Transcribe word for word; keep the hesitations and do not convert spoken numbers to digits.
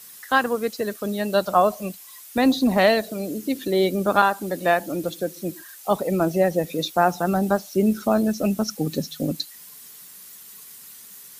gerade wo wir telefonieren, da draußen Menschen helfen, sie pflegen, beraten, begleiten, unterstützen, auch immer sehr, sehr viel Spaß, weil man was Sinnvolles und was Gutes tut.